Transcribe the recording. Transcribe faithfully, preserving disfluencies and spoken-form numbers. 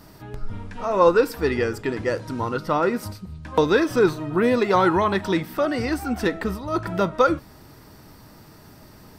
Oh well, this video is gonna get demonetized. Well, this is really ironically funny, isn't it? Because look, the boat...